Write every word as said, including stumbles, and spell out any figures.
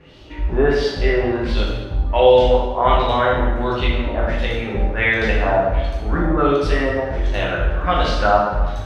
This is all online working, everything is there. They have room modes in, they have a ton of stuff.